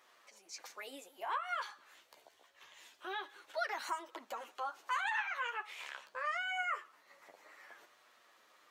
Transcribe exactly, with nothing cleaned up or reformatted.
Because he's crazy. Ah! Uh, what a humpa dumpa. Ah! Ah!